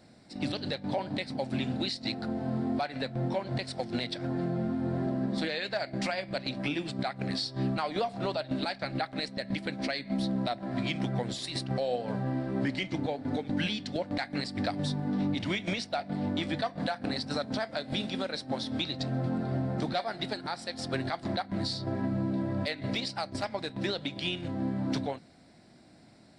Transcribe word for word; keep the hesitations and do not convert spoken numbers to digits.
is not in the context of linguistic, but in the context of nature. So you're either a tribe that includes darkness. Now you have to know that in light and darkness there are different tribes that begin to consist or begin to co complete what darkness becomes. It means that if you come to darkness, there's a tribe that being given responsibility to govern different aspects when it comes to darkness. And these are some of the things that begin to con